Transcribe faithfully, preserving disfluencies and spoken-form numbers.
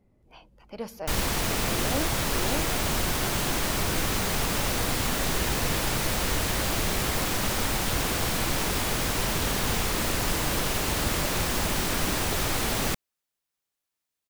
네, 다 내렸어요.